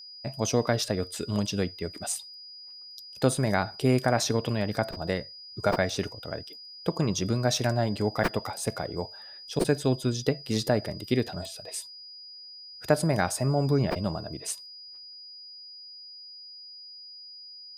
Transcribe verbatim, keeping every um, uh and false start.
ご紹介したよっつ、もう一度言っておきます。ひとつめが経営から仕事のやり方まで伺い知ることができる。特に自分が知らない業界とか世界を小説を通じて疑似体験できる楽しさです。ふたつめが専門分野への学びです。